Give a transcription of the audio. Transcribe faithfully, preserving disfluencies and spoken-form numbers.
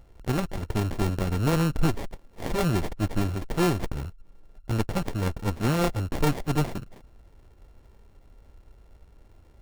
The letter came to him by the Morning Post, sandwiched between his toiletries, in the catalogue of rare and choice editions.